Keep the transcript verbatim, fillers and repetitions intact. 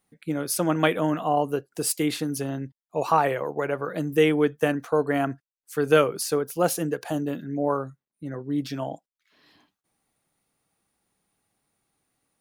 you know, someone might own all the, the stations in Ohio or whatever, and they would then program for those. So it's less independent and more, you know, regional.